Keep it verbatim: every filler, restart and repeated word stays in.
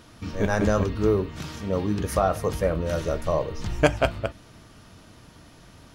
And I never grew. You know, we were the five foot family, as I call us.